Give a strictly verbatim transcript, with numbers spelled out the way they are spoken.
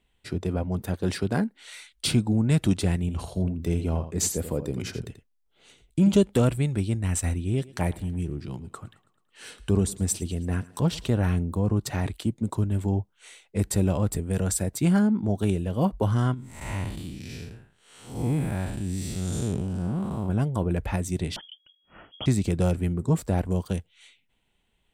شده و منتقل شدن چگونه تو جنین خونده یا استفاده می شده. اینجا داروین به یه نظریه قدیمی رجوع میکنه. درست مثل یه نقاش که رنگا رو ترکیب میکنه و اطلاعات وراثتی هم موقع لقاح با هم کاملا قابل پذیرش. چیزی که داروین میگفت در واقع